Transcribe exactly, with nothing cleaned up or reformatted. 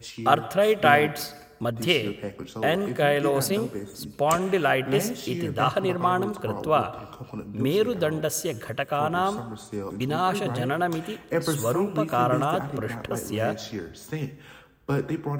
अर्थ्रैटैड्स् मध्ये एन्कैलोसिंग स्पॉन्डिलाइटिस इति दाहनिर्माणं कृत्वा मेरुदण्डस्य घटकानां विनाशजननमिति स्वरूपकारणात् पृष्ठस्य